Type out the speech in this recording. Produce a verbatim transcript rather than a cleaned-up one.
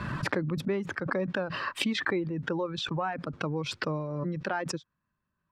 Как бы у тебя есть какая-то фишка или ты ловишь вайб от того, что не тратишь.